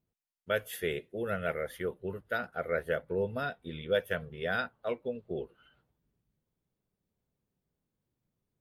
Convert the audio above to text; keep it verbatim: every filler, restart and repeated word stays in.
Vaig fer una narració curta a rajaploma i li vaig enviar al concurs.